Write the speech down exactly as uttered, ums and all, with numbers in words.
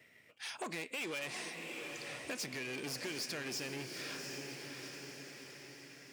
Okay, anyway, that's a good, as good a start as any.